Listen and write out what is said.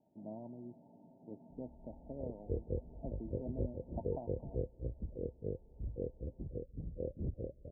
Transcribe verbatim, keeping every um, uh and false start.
tsunami was just the herald of the imminent apocalypse.